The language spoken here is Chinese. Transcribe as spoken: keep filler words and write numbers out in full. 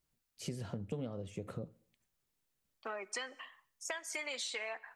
其实很重要的学科。对，真像心理学，